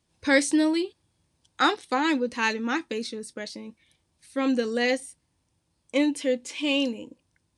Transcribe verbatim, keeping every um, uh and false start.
Personally, I'm fine with hiding my facial expression from the less entertaining